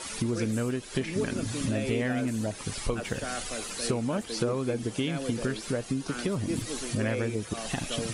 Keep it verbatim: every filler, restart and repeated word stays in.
He was a noted fisherman and a daring and reckless poacher, so much so that the gamekeepers threatened to kill him whenever they could catch him.